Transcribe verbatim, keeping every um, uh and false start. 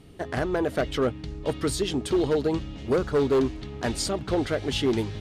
and manufacturer of precision tool holding, work holding and subcontract machining